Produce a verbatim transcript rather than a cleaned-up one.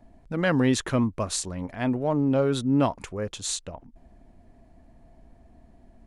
The memories come bustling, and one knows not where to stop.